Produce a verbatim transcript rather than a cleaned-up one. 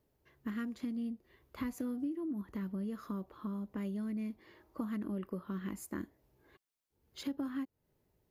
و همچنین تصاویر و محتوای خوابها بیان کهن الگوها هستند. شباهت